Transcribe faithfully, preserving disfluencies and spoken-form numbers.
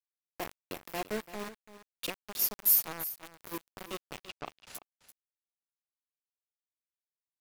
Jefferson saw